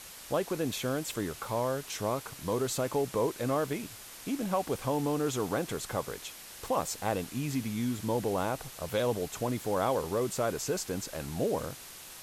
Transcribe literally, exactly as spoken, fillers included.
Like with insurance for your car, truck, motorcycle, boat, and R V. Even help with homeowners or renters coverage. Plus, add an easy-to-use mobile app, available twenty-four hour roadside assistance, and more.